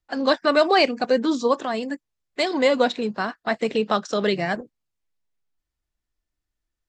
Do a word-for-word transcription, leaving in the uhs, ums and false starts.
Eu não gosto do meu banheiro, no cabelo dos outros ainda. Nem o meu eu gosto de limpar, mas tem que limpar porque sou obrigada.